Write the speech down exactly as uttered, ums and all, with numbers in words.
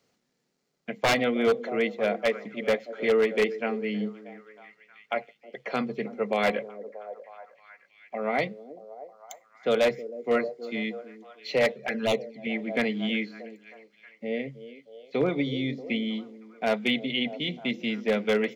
And finally, we will create a I C P Bex query based on the, uh, the competent provider. All right. So let's first to check analytic V we're going to use. Okay. So when we use the uh, V B A P, this is a very